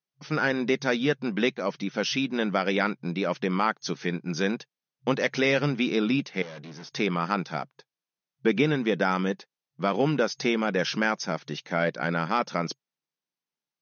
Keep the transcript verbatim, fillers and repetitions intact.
einen detaillierten Blick auf die verschiedenen Varianten, die auf dem Markt zu finden sind, und erklären, wie Elite Hair dieses Thema handhabt. Beginnen wir damit, warum das Thema der Schmerzhaftigkeit einer Haartransplantation